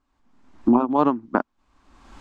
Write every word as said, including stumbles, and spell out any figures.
Mor- Morum ben